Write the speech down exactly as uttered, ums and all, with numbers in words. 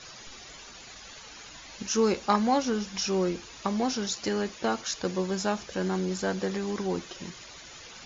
джой а можешь джой а можешь сделать так чтобы вы завтра нам не задали уроки